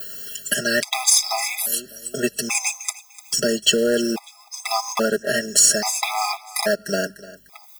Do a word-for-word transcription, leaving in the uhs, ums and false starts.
An Artist's Life with Meaning by Joel Berg and Sam Kaplan.